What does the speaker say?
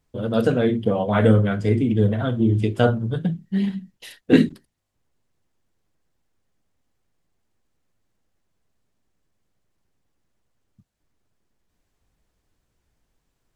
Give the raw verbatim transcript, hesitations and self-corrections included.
Nói thật là kiểu ở ngoài đời làm thế thì lừa đảo nhiều thiệt thân.